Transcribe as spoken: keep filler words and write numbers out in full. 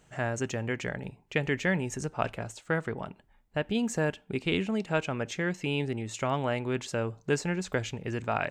has a gender journey. Gender Journeys is a podcast for everyone. That being said, we occasionally touch on mature themes and use strong language, so listener discretion is advised.